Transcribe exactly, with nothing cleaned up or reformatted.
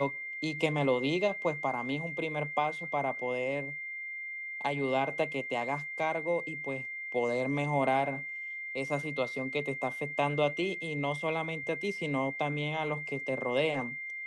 y que me lo digas, pues para mí es un primer paso para poder ayudarte a que te hagas cargo y pues poder mejorar esa situación que te está afectando a ti y no solamente a ti, sino también a los que te rodean.